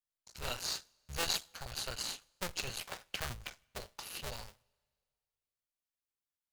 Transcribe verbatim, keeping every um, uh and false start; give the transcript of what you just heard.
Thus, this process, which is termed bulk flow.